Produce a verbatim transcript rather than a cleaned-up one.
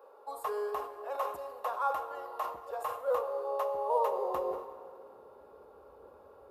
Anything that happens, just roll.